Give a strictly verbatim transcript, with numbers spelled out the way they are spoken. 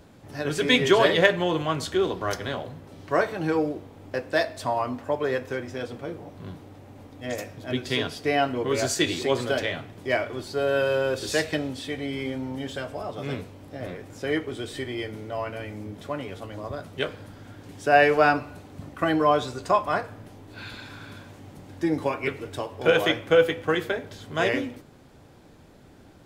Had it was a, a big joint. Out. You had more than one school at Broken Hill. Broken Hill at that time probably had thirty thousand people. Mm. Yeah, it was a big town. It's down to it was a city, sixteen. It wasn't a town. Yeah, it was the second city in New South Wales, I think. Mm. Yeah, mm. so it was a city in nineteen twenty or something like that. Yep. So um, cream rise is the top, mate. Didn't quite get to the top. Perfect, perfect prefect, maybe. Yeah.